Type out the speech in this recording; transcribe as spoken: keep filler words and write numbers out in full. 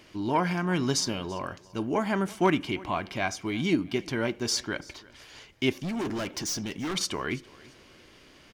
Lorehammer Listener Lore, the Warhammer forty K podcast where you get to write the script. If you would like to submit your story,